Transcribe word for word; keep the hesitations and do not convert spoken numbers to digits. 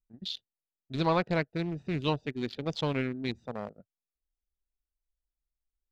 Neymiş? Bizim ana karakterimiz ise yüz on sekiz yaşında son ölümlü insan abi.